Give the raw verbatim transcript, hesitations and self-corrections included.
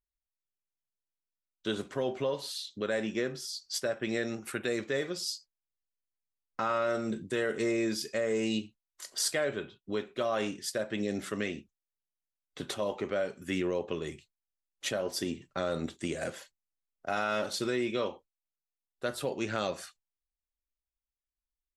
There's a Pro Plus with Eddie Gibbs stepping in for Dave Davis. And there is a Scouted with Guy stepping in for me to talk about the Europa League, Chelsea and the Ev. Uh, so there you go. That's what we have.